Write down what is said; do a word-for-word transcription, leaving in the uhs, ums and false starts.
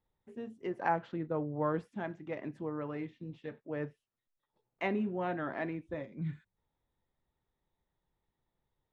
This is actually the worst time to get into a relationship with anyone or anything.